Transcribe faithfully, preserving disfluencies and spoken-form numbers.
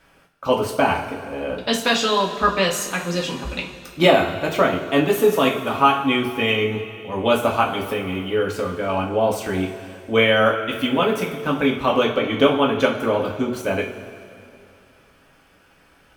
called a SPAC. Uh, a special purpose acquisition company. Yeah, that's right. And this is like the hot new thing, or was the hot new thing a year or so ago on Wall Street, where if you want to take a company public, but you don't want to jump through all the hoops that it